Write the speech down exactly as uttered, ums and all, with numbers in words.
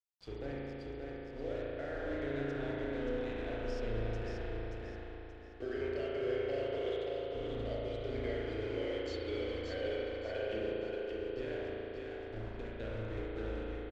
So thanks, so thanks. What are we going to talk about in episode ten? We're going to talk about Paul was published in the Guardian Awards, so kind of, kind of deal with that. Yeah, yeah. I don't think that would be a really